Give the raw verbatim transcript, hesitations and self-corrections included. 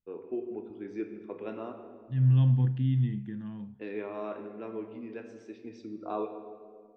äh, hochmotorisierten Verbrenner. Im Lamborghini, genau. Äh, ja, in einem Lamborghini lässt es sich nicht so gut au